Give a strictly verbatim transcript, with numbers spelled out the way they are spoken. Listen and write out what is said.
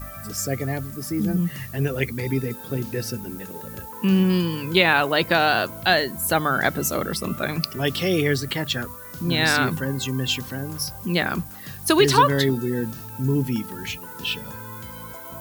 the second half of the season, mm-hmm. and that like maybe they played this in the middle of it. Mm, yeah, like a, a summer episode or something. Like, hey, here's a catch up. You yeah. see your friends, you miss your friends. Yeah. So we here's talked a very weird movie version of the show.